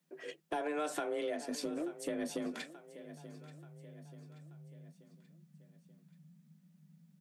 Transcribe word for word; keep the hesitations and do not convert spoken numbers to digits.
las mismas familias, así, ¿no? Sí, de siempre.